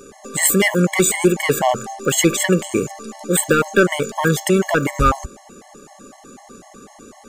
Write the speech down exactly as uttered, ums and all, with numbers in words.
जिसने उनके शरीर के साथ प्रशिक्षण किए। उस डॉक्टर ने आइंस्टीन का दिमाग